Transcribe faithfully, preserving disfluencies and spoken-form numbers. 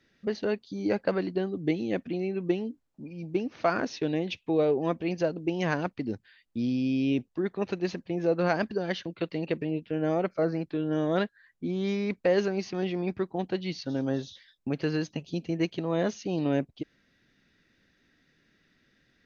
pessoa que acaba lidando bem, aprendendo bem e bem fácil, né? Tipo, é um aprendizado bem rápido. E por conta desse aprendizado rápido, acham que eu tenho que aprender tudo na hora, fazem tudo na hora e pesam em cima de mim por conta disso, né? Mas muitas vezes tem que entender que não é assim, não é porque